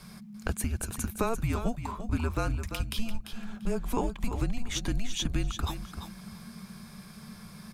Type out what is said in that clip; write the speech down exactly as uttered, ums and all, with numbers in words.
עצי הצפצפה בירוק ולבן דקיקים, והגבעות בגוונים משתנים שבין כך.